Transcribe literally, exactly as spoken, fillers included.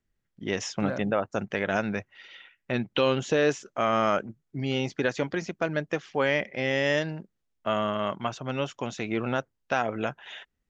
y es una Claro. tienda bastante grande. Entonces, ah, mi inspiración principalmente fue en ah, más o menos conseguir una tabla